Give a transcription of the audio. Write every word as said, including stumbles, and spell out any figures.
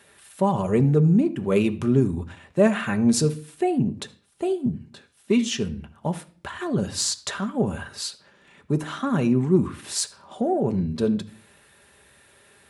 Far in the midway blue there hangs a faint, faint vision of palace towers, with high roofs, horned and